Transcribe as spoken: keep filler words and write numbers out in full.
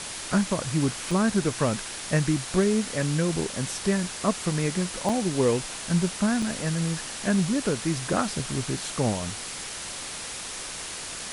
I thought he would fly to the front and be brave and noble and stand up for me against all the world and defy my enemies and wither these gossips with his scorn.